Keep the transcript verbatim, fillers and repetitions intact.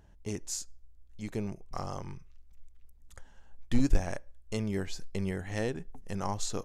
it's you can um, do that in your in your head and also